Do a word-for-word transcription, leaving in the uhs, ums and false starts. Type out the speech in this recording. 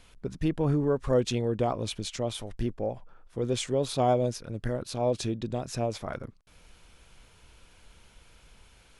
But the people who were approaching were doubtless mistrustful people, for this real silence and apparent solitude did not satisfy them.